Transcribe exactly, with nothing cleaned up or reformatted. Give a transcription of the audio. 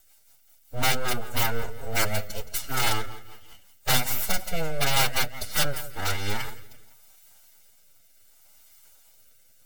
None of them were at a time. They're sitting where the campfire.